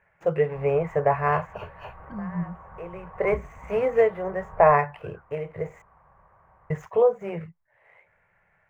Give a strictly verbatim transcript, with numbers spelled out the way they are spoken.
sobrevivência da raça, mas ele precisa de um destaque, ele precisa de exclusivo.